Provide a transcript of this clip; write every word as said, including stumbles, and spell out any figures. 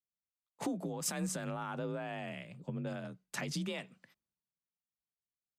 护国三神啦，对不对？我们的台积电，